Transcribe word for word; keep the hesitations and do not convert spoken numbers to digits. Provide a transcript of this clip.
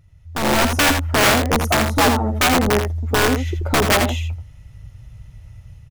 A massive prayer is also modified with Rosh Chodesh.